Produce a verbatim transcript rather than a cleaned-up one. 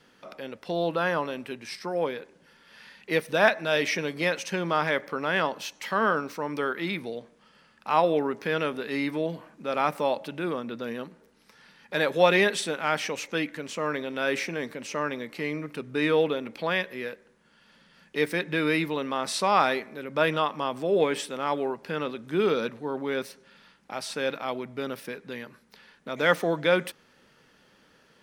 and to pull down and to destroy it. If that nation against whom I have pronounced turn from their evil, I will repent of the evil that I thought to do unto them. And at what instant I shall speak concerning a nation and concerning a kingdom to build and to plant it. If it do evil in my sight, that obey not my voice, then I will repent of the good wherewith I said I would benefit them. Now therefore go to